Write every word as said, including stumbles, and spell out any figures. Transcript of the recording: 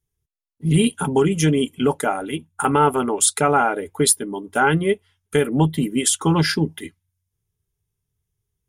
Gli aborigeni locali amavano scalare queste montagne per motivi sconosciuti.